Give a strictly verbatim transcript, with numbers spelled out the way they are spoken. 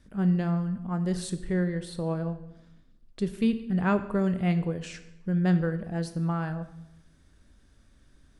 unknown on this superior soil, defeat an outgrown anguish remembered as the mile.